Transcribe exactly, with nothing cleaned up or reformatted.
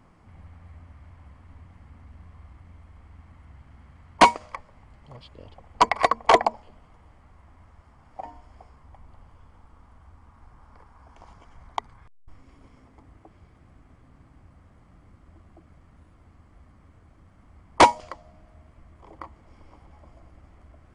That's dead.